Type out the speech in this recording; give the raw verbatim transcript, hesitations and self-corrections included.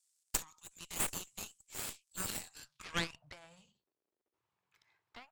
talk with me this evening. You have a great day. Thank